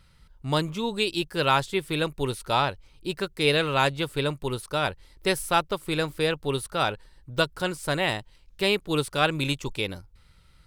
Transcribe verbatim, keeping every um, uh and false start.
मंजू गी इक राश्ट्री फिल्म पुरस्कार, इक केरल राज्य फिल्म पुरस्कार ते सत्त फिल्मफेयर पुरस्कार दक्खन सनै केईं पुरस्कार मिली चुके न।